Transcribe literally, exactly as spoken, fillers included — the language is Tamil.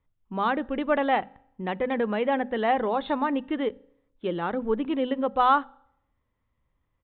மாடு பிடிபடல, நட்டு நடு மைதானத்துல ரோஷமா நிக்குது. எல்லாரும் ஒதுங்கி நில்லுங்கப்பா.